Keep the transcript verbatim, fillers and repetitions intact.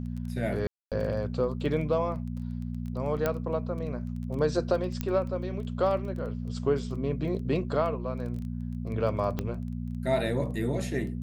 Certo. É, tô querendo dar uma, dar uma olhada pra lá também, né? Mas você também diz que lá também é muito caro, né, cara? As coisas também é bem, bem caro lá, né? Em Gramado, né? Cara, eu, eu achei.